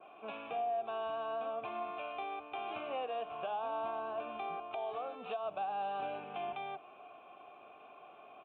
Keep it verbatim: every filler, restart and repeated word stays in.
Sevmem yine de sen olunca ben